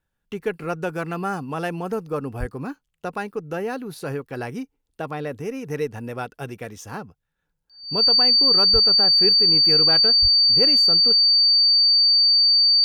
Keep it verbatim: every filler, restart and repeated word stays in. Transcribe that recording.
Ticket रद्द गर्नमा मलाई मद्दत गर्नुभएकोमा तपाईँको दयालु सहयोगका लागि तपाईँलाई धेरै धेरै धन्यवाद, अधिकारी साहब। म तपाईँको रद्द तथा फिर्ती नीतिहरूबाट धेरै सन्तुष्ट